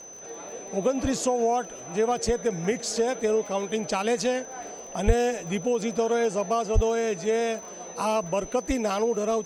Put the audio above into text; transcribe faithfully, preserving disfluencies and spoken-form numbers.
ઓગણત્રીસો vote જેવા છે તે મિક્સ છે, તેનું કાઉન્ટિંગ ચાલે છે અને ડિપોઝિટરોએ, સભાસદોએ જે આ બરકતી નાણું ધરાવતા